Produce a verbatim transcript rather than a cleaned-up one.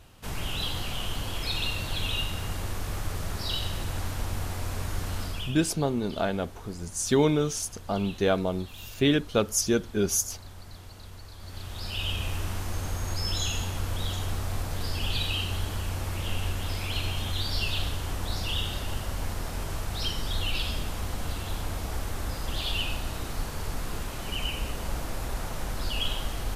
Bis man in einer Position ist, an der man fehlplatziert ist.